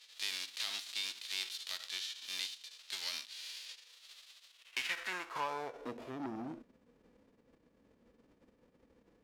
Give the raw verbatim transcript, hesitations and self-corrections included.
den Kampf gegen Krebs praktisch nicht gewonnen. Ich habe die Nicole